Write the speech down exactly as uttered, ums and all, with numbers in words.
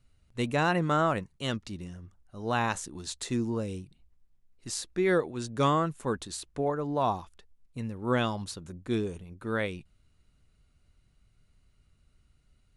They got him out and emptied him. Alas, it was too late. His spirit was gone for to sport aloft in the realms of the good and great.